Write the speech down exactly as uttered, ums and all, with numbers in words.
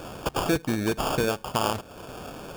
Ceux qui veulent faire part